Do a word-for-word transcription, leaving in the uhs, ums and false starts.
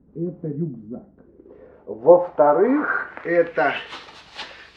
это рюкзак. Во-вторых, это